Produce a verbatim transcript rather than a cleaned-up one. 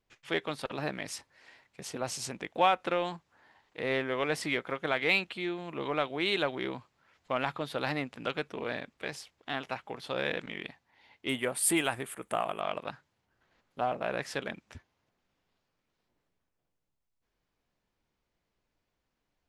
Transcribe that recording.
fui de consolas de mesa. Que si la sesenta y cuatro, eh, luego le siguió creo que la GameCube, luego la Wii y la Wii U. Fueron las consolas de Nintendo que tuve pues, en el transcurso de mi vida. Y yo sí las disfrutaba, la verdad. La verdad era excelente.